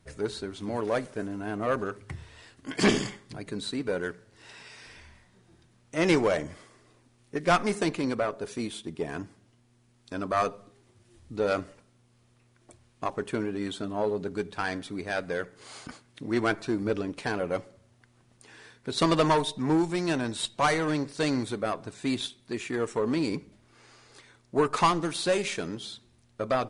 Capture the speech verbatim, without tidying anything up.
This, there's more light than in Ann Arbor. I can see better. Anyway, it got me thinking about the feast again and about the opportunities and all of the good times we had there. We went to Midland, Canada. But some of the most moving and inspiring things about the feast this year for me were conversations about